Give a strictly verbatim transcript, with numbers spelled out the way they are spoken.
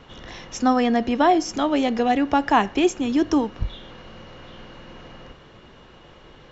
Снова я напиваюсь, снова я говорю пока. Песня YouTube.